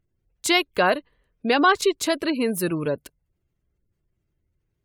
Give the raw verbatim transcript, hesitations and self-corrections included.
Check کر مے ما چِھ چھٔترِ ہٕنز ضرورت ۔